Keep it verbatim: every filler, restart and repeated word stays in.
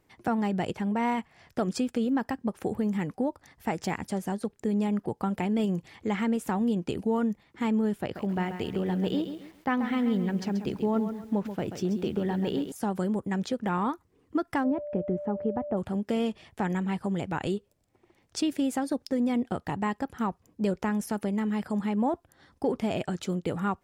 Vào ngày bảy tháng ba, tổng chi phí mà các bậc phụ huynh Hàn Quốc phải trả cho giáo dục tư nhân của con cái mình là hai mươi sáu nghìn tỷ won, hai mươi phẩy không ba tỷ đô la Mỹ, tăng hai nghìn năm trăm tỷ won, một phẩy chín tỷ đô la Mỹ so với một năm trước đó, mức cao nhất kể từ sau khi bắt đầu thống kê vào năm hai không không bảy. Chi phí giáo dục tư nhân ở cả ba cấp học đều tăng so với năm hai không hai mốt. Cụ thể ở trường tiểu học,